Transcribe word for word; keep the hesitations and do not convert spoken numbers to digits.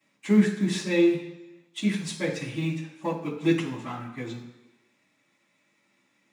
Truth to say, Chief Inspector Heat thought but little of anarchism.